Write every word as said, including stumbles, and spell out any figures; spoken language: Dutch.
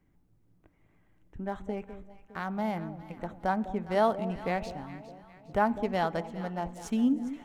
Toen dacht ik, amen. Ik dacht, dank je wel universum. Dank je wel dat je me laat zien